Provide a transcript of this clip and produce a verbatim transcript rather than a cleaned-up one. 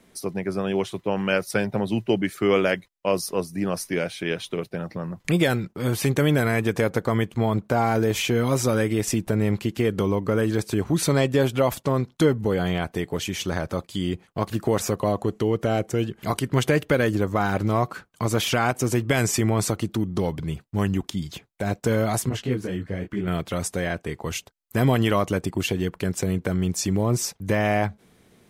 változtatnék ezen a jóslaton, mert szerintem az utóbbi főleg az, az dinasztia esélyes történet lenne. Igen, szinte minden egyetértek, amit mondtál, és azzal egészíteném ki két dologgal. Egyrészt, hogy a huszonegyes drafton több olyan játékos is lehet, aki, aki korszakalkotó, tehát, hogy akit most egy per egyre várnak, az a srác, az egy Ben Simmons, aki tud dobni, mondjuk így. Tehát azt most képzeljük el egy pillanatra azt a játékost. Nem annyira atletikus egyébként szerintem, mint Simmons, de